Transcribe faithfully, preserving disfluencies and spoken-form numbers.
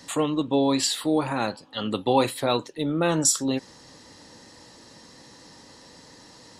from the boy's forehead, and the boy felt immensely